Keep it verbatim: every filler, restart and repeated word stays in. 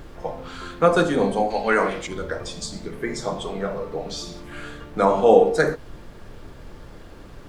那这几种状况会让你觉得感情是一个非常重要的东西，然后在